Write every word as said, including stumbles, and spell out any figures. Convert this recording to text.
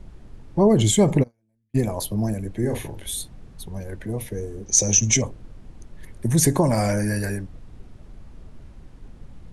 Ouais, ouais, je suis un peu la N B A là. En ce moment, il y a les playoffs en plus. En ce moment, il y a les playoffs et ça joue dur. Et vous, c'est quand là? Il y a- il y a-